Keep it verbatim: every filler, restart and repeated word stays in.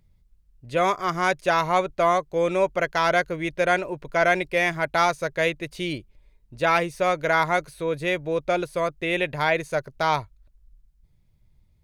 जँ अहाँ चाहब तँ कोनो प्रकारक वितरण उपकरणकेँ हटा सकैत छी जाहिसँ ग्राहक सोझे बोतलसँ तेल ढारि सकताह।